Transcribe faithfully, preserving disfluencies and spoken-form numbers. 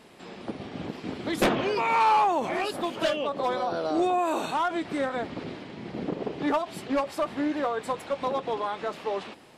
Wow! Stop da euer! Wow! Wie Tiere! Ich hab's, ich hab's auf Video, jetzt hat's grad noch ein paar Warngasflaschen.